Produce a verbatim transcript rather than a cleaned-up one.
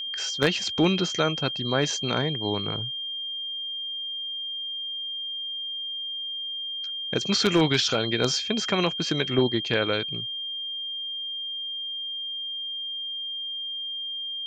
Welches Bundesland hat die meisten Einwohner? Jetzt musst du logisch rangehen. Also ich finde, das kann man noch ein bisschen mit Logik herleiten.